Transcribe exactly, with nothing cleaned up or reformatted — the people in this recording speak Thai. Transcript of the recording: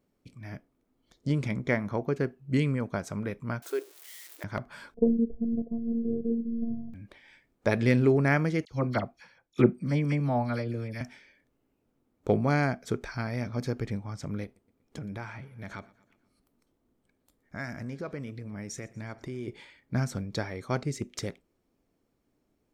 อีกนะยิ่งแข็งแกร่งเขาก็จะยิ่งมีโอกาสสำเร็จมากขึ้นนะครับแต่เรียนรู้นะไม่ใช่ทนแบบอึดไม่ไม่มองอะไรเลยนะผมว่าสุดท้ายอ่ะเขาจะไปถึงความสำเร็จจนได้นะครับอ่าอันนี้ก็เป็นอีกหนึ่ง mindset นะครับที่น่าสนใจข้อที่สิบเจ็ด